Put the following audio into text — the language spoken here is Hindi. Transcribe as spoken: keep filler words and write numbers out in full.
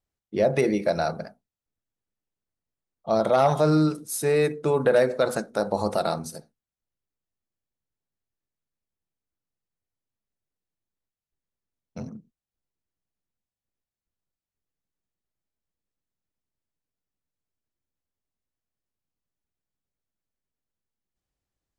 या देवी का नाम है। और रामफल से तो डिराइव कर सकता है बहुत आराम से। हम्म,